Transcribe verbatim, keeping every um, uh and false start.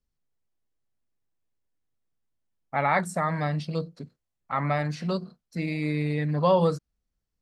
على عكس عم انشيلوتي. عم انشيلوتي مبوظ